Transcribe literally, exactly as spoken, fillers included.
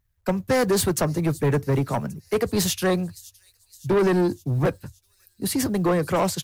Compare this with something you've played with very commonly. Take a piece of string, do a little whip. You see something going across the